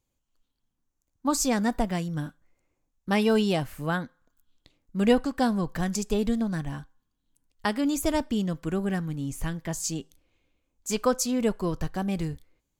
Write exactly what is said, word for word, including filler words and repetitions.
もしあなたが今、迷いや不安、無力感を感じているのなら、アグニセラピーのプログラムに参加し、自己治癒力を高める